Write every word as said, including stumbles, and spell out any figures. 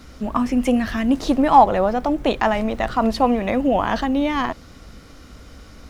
เอาจริงๆนะคะนี่คิดไม่ออกเลยว่าจะต้องติอะไรมีแต่คำชมอยู่ในหัวค่ะเนี่ย